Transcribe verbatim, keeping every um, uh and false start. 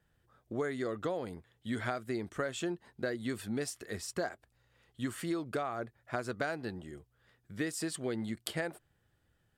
where you're going, you have the impression that you've missed a step. You feel God has abandoned you. This is when you can't